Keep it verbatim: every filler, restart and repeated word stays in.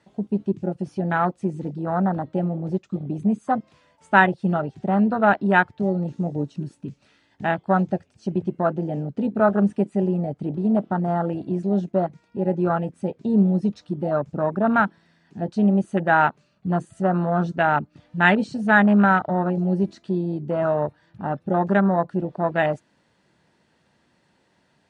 Kupiti profesionalci iz regiona na temu muzičkog biznisa, starih i novih trendova i aktualnih mogućnosti. Kontakt će biti podeljen u tri programske celine, tribine, paneli, izložbe i radionice i muzički deo programa. Čini mi se da nas sve možda najviše zanima ovaj muzički deo programa u okviru koga je